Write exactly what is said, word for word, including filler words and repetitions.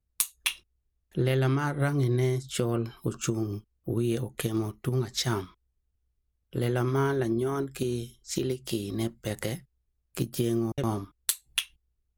Lela ma rangine col ocung wiye okemo tung acam. Lela man lanyon ki ciliki ne peke ki jengo ngom.